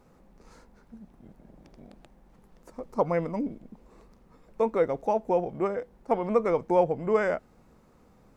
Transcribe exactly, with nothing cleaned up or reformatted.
ทำไมมันต้องต้องเกิดกับครอบครัวผมด้วยทำไมมันต้องเกิดกับตัวผมด้วยอะ